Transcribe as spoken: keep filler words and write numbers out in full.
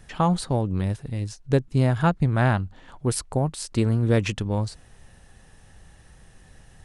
household myth is that the unhappy man was caught stealing vegetables.